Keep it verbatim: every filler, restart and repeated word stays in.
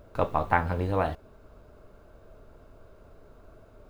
กระเป๋าตังค์ครั้งนี้เท่าไหร่